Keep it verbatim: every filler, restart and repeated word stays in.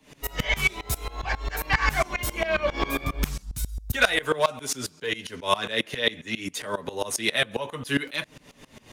G'day everyone, this is B Jamine, aka The Terrible Aussie, and welcome to